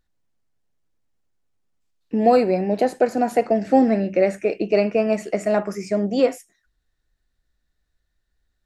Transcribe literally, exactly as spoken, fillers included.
Muy bien, muchas personas se confunden y, crees que, y creen que es, es en la posición diez.